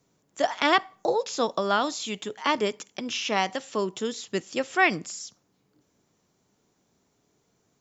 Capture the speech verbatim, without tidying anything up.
The app also allows you to edit and share the photos with your friends.